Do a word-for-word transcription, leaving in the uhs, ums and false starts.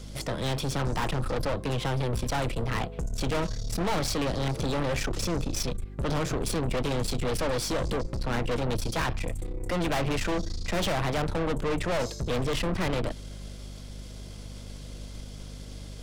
等 N F T 项目达成合作并上线其交易平台。其中 Small 系列 N F T 拥有属性体系，不同属性决定了其角色的稀有度，从而决定了其价值。根据白皮书 Treasure 还将通过 Bridge Road 连接生态内的